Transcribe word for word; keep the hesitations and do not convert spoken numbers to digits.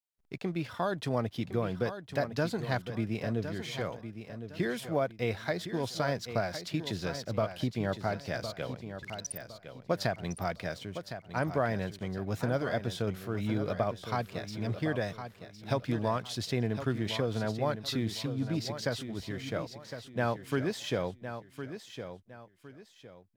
It can be hard to want to keep going, but that doesn't have to be the end of your show. Here's what a high school science class teaches us about keeping our podcasts going. What's happening, podcasters? I'm Brian Ensminger with another episode for you about podcasting. I'm here to help you launch, sustain, and improve your shows, and I want to see you be successful with your show. Now, for this show, now for this show, now for this show,